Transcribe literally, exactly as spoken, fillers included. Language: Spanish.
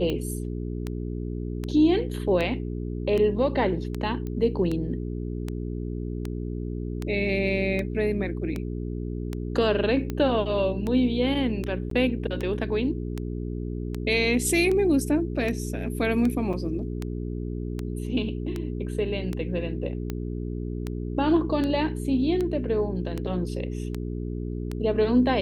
es: ¿quién fue el vocalista de Queen? Eh, Freddie Mercury. Correcto, muy bien, perfecto. ¿Te gusta Queen? Eh, sí, me gusta, pues fueron muy famosos, ¿no? Sí, excelente, excelente. Vamos con la siguiente pregunta entonces. La pregunta es: